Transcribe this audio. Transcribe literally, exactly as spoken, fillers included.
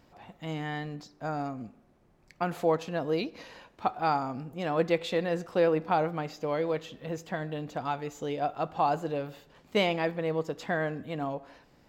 And um, unfortunately, um, you know, addiction is clearly part of my story, which has turned into obviously a, a positive thing. I've been able to turn, you know,